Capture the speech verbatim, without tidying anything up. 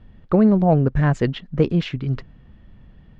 Going along the passage, they issued into